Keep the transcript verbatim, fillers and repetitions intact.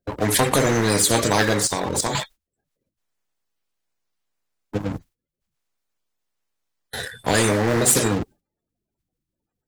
ومفكر إن سواقة العجل صعبة صح؟ مم. أيوة هو الناس اللي